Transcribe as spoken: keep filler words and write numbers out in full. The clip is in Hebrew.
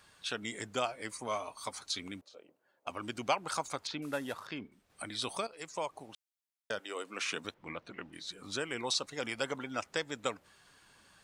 שאני אדע איפה החפצים נמצאים. אבל מדובר בחפצים נייחים. אני זוכר איפה הקורס אני אוהב לשבת מול הטלוויזיה. זה ללא ספק, אני יודע גם לנתב את דרכו.